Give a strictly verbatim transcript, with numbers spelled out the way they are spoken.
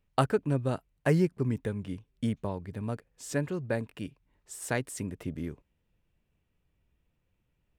ꯑꯀꯛꯅꯕ ꯑꯌꯦꯛꯄ ꯃꯤꯇꯝꯒꯤ E ꯄꯥꯎꯒꯤꯗꯃꯛ central ꯕꯦꯡꯛꯀꯤ ꯁꯥꯏꯠꯁꯤꯡꯗ ꯊꯤꯕꯤꯌꯨ꯫